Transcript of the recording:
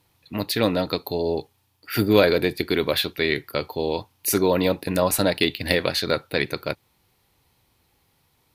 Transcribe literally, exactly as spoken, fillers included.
もちろんなんかこう不具合が出てくる場所というか、こう都合によって直さなきゃいけない場所だったりとか、